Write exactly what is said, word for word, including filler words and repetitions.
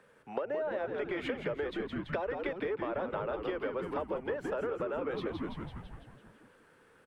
મને આ એપ્લિકેશન ગમે છે કારણ કે તે મારા નાણાકીય વ્યવસ્થાપનને સરળ બનાવે છે.